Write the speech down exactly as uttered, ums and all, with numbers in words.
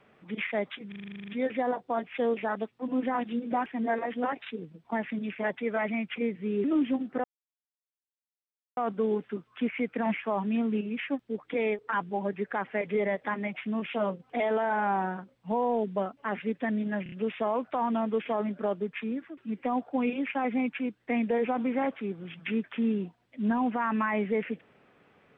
de sete dias, ela pode ser usada no Jardim da Assembleia Legislativa. Com essa iniciativa, a gente vive um produto que se transforma em lixo, porque a borra de café diretamente no solo, ela rouba as vitaminas do solo, tornando o solo improdutivo. Então, com isso, a gente tem dois objetivos, de que não vá mais esse